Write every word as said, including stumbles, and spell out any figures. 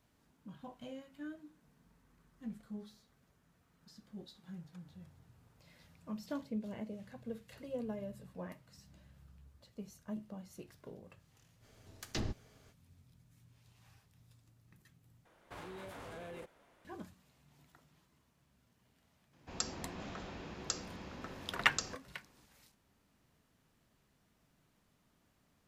my hot air gun, and of course the supports to paint onto. I'm starting by adding a couple of clear layers of wax to this eight by six board. Colour.